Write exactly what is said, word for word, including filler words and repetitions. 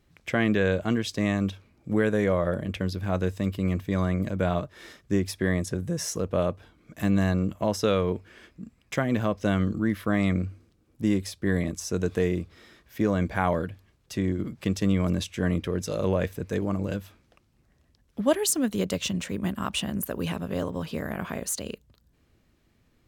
trying to understand where they are in terms of how they're thinking and feeling about the experience of this slip up, and then also trying to help them reframe the experience so that they feel empowered to continue on this journey towards a life that they want to live. What are some of the addiction treatment options that we have available here at Ohio State?